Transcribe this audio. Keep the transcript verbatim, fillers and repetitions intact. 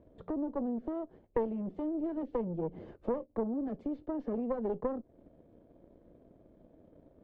¿Cómo comenzó el incendio de Senye? Fue como una chispa salida del corte